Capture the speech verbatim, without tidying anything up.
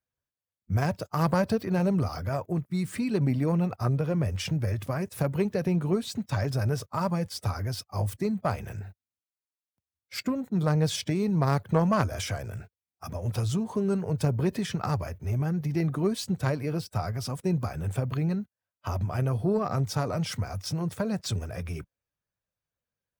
Matt arbeitet in einem Lager und wie viele Millionen andere Menschen weltweit verbringt er den größten Teil seines Arbeitstages auf den Beinen. Stundenlanges Stehen mag normal erscheinen, aber Untersuchungen unter britischen Arbeitnehmern, die den größten Teil ihres Tages auf den Beinen verbringen, haben eine hohe Anzahl an Schmerzen und Verletzungen ergeben.